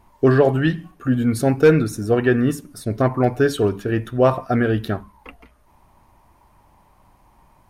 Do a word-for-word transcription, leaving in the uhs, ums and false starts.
Aujourd'hui, plus d'une centaine de ces organismes sont implantés sur le territoire américain.